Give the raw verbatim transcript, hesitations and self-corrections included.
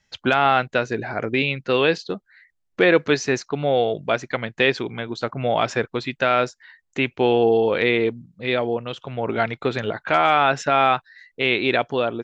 plantas, el jardín, todo esto, pero pues es como básicamente eso, me gusta como hacer cositas tipo eh, eh, abonos como orgánicos en la casa, eh, ir a podarles